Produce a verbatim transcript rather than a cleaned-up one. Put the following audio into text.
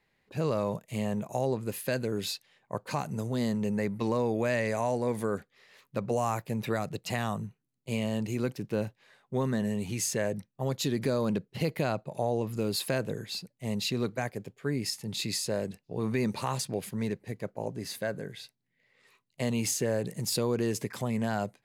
pillow and all of the feathers are caught in the wind and they blow away all over the block and throughout the town. And he looked at the woman and he said, I want you to go and to pick up all of those feathers. And she looked back at the priest and she said, well, it would be impossible for me to pick up all these feathers. And he said, and so it is to clean up